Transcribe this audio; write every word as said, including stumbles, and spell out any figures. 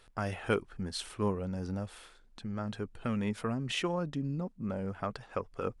I hope Miss Flora knows enough to mount her pony, for I'm sure I do not know how to help her.